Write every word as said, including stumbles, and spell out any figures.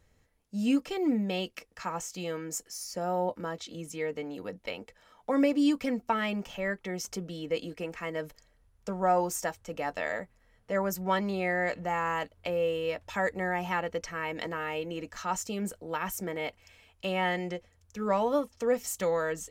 You can make costumes so much easier than you would think. Or maybe you can find characters to be that you can kind of throw stuff together. There was one year that a partner I had at the time and I needed costumes last minute, and through all the thrift stores